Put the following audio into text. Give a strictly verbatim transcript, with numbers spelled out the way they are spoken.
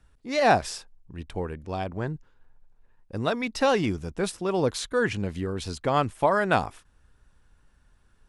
"Yes," retorted Gladwin, "and let me tell you that this little excursion of yours has gone far enough."